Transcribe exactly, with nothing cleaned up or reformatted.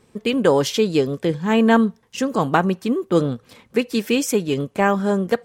Tiến độ xây dựng từ hai năm xuống còn ba mươi chín tuần, với chi phí xây dựng cao hơn gấp